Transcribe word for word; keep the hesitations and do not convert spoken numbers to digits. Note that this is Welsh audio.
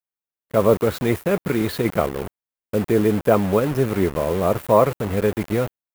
Cafodd gwasanaethau brys eu galw yn dilyn damwain ddifrifol ar ffordd yng Ngheredigion.